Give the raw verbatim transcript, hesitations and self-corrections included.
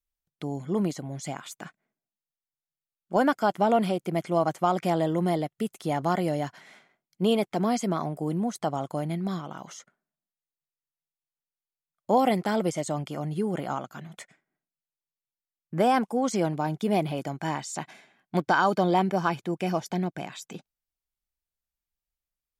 tuu lumisumun seasta. Voimakkaat valonheittimet luovat valkealle lumelle pitkiä varjoja, niin että maisema on kuin mustavalkoinen maalaus. Ooren talvisesonki on juuri alkanut. V M kuusi on vain kivenheiton päässä, mutta auton lämpö haihtuu kehosta nopeasti.